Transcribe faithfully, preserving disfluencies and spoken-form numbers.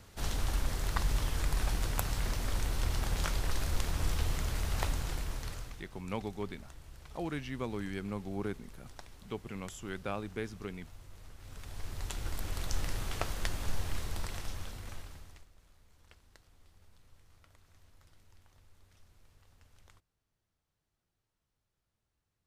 Tijekom mnogo godina, a uređivalo ju je mnogo urednika, doprinos su joj dali bezbrojni